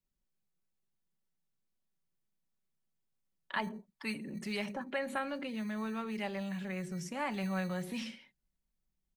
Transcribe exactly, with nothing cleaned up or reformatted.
Ay, tú, tú ya estás pensando que yo me vuelva viral en las redes sociales o algo así.